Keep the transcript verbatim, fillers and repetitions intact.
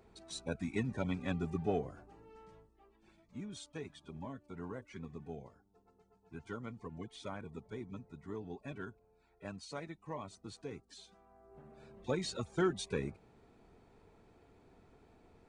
at the incoming end of the bore. Use stakes to mark the direction of the bore. Determine from which side of the pavement the drill will enter and sight across the stakes. Place a third stake